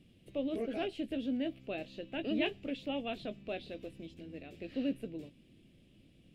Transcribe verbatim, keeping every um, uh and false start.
Павло сказав, що це вже не вперше, так? Угу. Як пройшла ваша перша космічна зарядка? Коли це було?